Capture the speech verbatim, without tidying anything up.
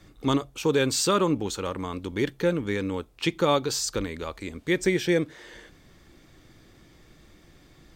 Mana šodienas saruna būs ar Armandu Birkenu, vienu no Čikāgas skanīgākajiem piecīšiem.